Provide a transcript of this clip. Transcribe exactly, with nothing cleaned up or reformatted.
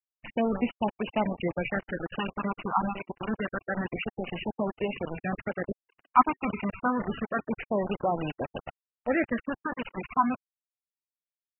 სეულის სახლის გამოძიება შეეცადა საინფორმაციო ანალიტიკური დეპარტამენტის შეფასების საუთია შემოგვიყვება. აფეთქების მცდელობის სუპერფიქსალური პლანი ეკეთება. ორი ათას თერთმეტი წლის